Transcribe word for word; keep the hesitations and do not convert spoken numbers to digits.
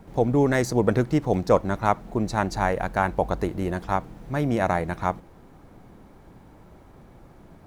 ผมดูในสมุดบันทึกที่ผมจดนะครับคุณชาญชัยอาการปกติดีนะครับไม่มีอะไรนะครับ